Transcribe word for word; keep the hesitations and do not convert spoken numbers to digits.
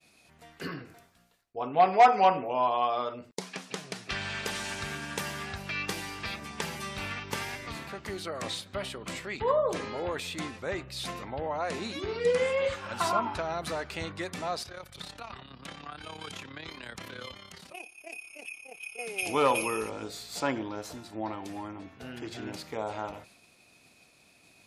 One, one, one, one, one. Cookies are a special treat. Ooh. The more she bakes, the more I eat. And sometimes I can't get myself to stop. Mm-hmm. I know what you mean there, Phil. Well, we're uh, singing lessons, one oh one. I'm mm-hmm. teaching this guy how to